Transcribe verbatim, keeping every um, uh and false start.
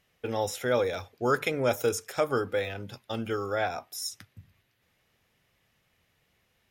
In Australia, working with his cover band Under Wraps.